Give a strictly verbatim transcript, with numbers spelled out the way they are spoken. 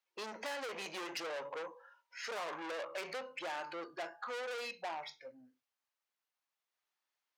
In tale videogioco Frollo è doppiato da Corey Burton.